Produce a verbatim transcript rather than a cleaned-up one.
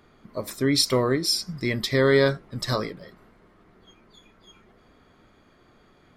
Of three stories, the interior Intellianate.